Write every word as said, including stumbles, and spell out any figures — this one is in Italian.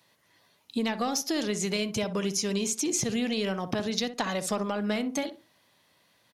In agosto i residenti abolizionisti si riunirono per rigettare formalmente